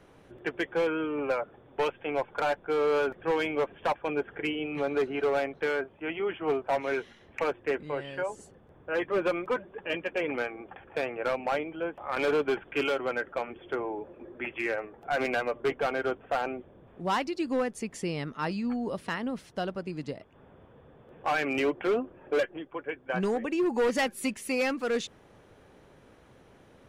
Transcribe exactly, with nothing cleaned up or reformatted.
typical uh, bursting of crackers, throwing of stuff on the screen when the hero enters, your usual Tamil first day first yes. show. Uh, it was a good entertainment thing, you know, mindless. Anirudh is killer when it comes to B G M. I mean, I'm a big Anirudh fan. Why did you go at six a.m.? Are you a fan of Thalapathy Vijay? I'm neutral. Let me put it that Nobody way. Who goes at six a.m. for a show